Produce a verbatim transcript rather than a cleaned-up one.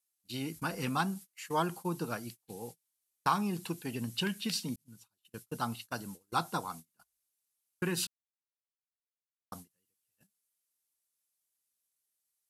에만 큐알코드가 있고 당일 투표지는 절취성이 있는 사실을 그 당시까지 몰랐다고 합니다. 그래서